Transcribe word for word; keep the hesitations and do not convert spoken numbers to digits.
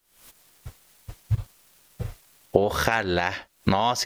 Ojalá. No, sí